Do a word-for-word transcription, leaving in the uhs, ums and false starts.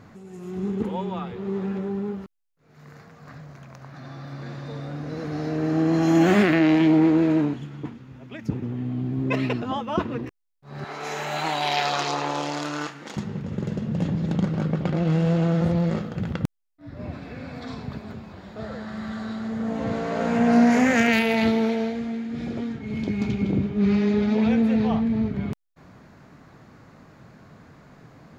Давай. На плицу? Ну, нахуй.